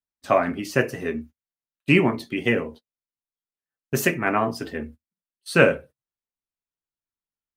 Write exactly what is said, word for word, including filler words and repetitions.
time he said to him, "Do you want to be healed?" The sick man answered him, "Sir,